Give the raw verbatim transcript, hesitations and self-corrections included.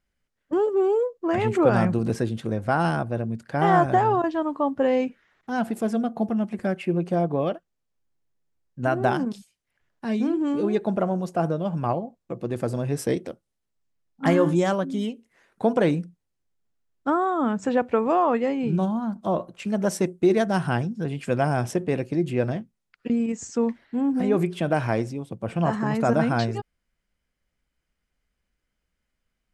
Uhum, A gente lembro, ficou na ai. dúvida se a gente levava, era muito É, até caro. hoje eu não comprei. Ah, fui fazer uma compra no aplicativo aqui agora, na Dark. Hum, Aí eu ia uhum. comprar uma mostarda normal para poder fazer uma receita. Aí eu Ah, vi ela sim. aqui, comprei. Ah, você já provou? E aí? Nó, ó, tinha da Cepera e a da Heinz. A gente veio da Cepera aquele dia, né? Isso. Aí eu Uhum. vi que tinha da Heinz e eu sou Da apaixonado por Raiz eu mostarda nem Heinz. tinha.